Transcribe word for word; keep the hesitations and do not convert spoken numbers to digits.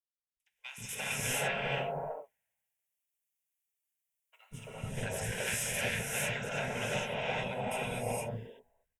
Was ist das? Das ist